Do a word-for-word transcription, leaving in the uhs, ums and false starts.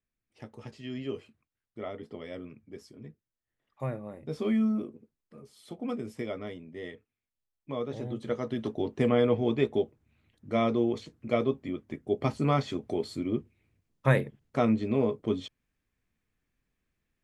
ひゃくはちじゅう以上ぐらいある人がやるんですよね。はいはい。で、そういう、そこまでの背がないんで、まあ私はどちらうん。かというと、こう手前の方で、こう、ガードをし、ガードって言って、こうパス回しをこうするはい。感じのポジション